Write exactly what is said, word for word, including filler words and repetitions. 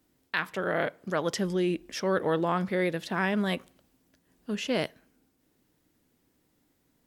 after a relatively short or long period of time, like, oh shit,